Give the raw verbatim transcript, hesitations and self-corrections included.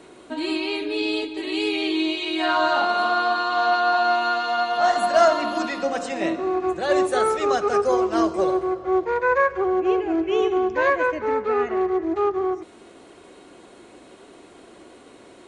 Dimitrija! Aj, zdravi budi domaćine! Zdravica svima tako naokolo! Vino piju dvadeset drugara.